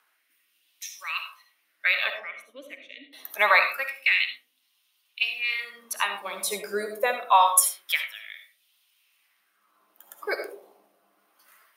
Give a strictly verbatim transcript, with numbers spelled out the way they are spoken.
drop right across the whole section. I'm going to right click again, and I'm going to group them all together. Group.